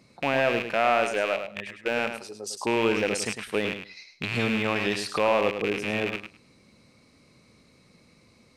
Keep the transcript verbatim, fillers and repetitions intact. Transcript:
com ela em casa, ela me ajudando, fazendo as coisas, ela sempre foi em, em reuniões da escola, por exemplo.